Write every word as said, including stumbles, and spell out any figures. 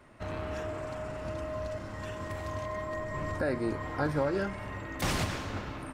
Pegue a joia